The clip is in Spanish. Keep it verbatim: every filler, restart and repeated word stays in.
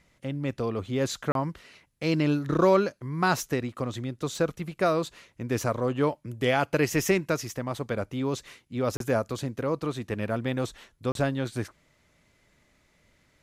en metodología Scrum en el rol máster y conocimientos certificados en desarrollo de A trescientos sesenta, sistemas operativos y bases de datos, entre otros, y tener al menos dos años de